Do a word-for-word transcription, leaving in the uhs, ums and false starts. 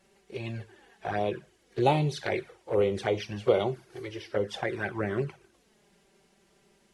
in uh, landscape orientation as well. Let me just rotate that round.